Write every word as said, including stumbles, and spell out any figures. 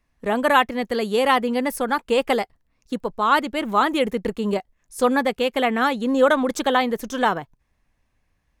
ரங்கராட்டினத்துல ஏறாதீங்கன்னு சொன்னா கேக்கல, இப்ப பாதி பேர் வாந்தி எடுத்துட்டு இருக்கீங்க. சொன்னத கேக்கலன்னா இன்னியோட முடிச்சுக்கலாம் இந்த சுற்றுலாவ.